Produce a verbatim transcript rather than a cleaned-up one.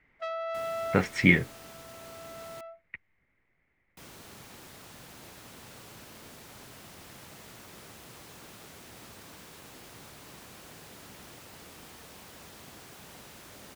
Das Ziel.